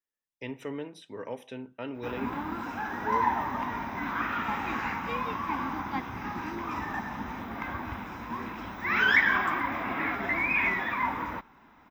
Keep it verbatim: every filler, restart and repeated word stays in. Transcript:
Informants were often unwilling to work.